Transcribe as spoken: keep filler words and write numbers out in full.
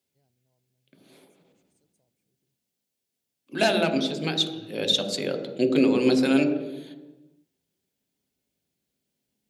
لا لا مش أسماء ش- شخصيات، ممكن نقول مثلا